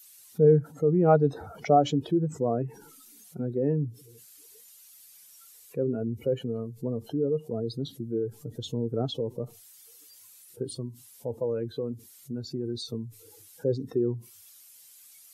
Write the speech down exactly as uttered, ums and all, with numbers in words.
Now, for we added traction to the fly, and again, giving an impression of one or two other flies, and this could be like a small grasshopper. Put some hopper legs on, and this here is some pheasant tail